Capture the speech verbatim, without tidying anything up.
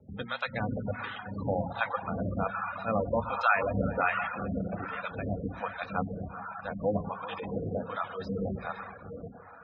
เป็นมาตรการของทางกฎหมายครับถ้าเราก็เข้าใจและเข้าใจกับพนักงานทุกคนนะครับแต่ก็หวังว่าไม่ได้ดูแลพวกเราโดยเฉพาะครับ